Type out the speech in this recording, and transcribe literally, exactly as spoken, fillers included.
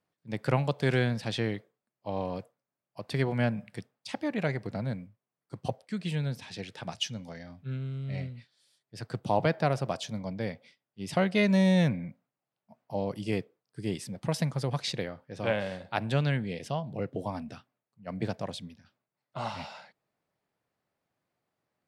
근데 그런 것들은 사실 어 어떻게 보면 그 차별이라기보다는 그 법규 기준은 사실 다 맞추는 거예요. 음. 네. 그래서 그 법에 따라서 맞추는 건데 이 설계는 어 이게 그게 있습니다. 프로스 앤 컨은 확실해요. 그래서 네. 안전을 위해서 뭘 보강한다. 연비가 떨어집니다. 아. 네.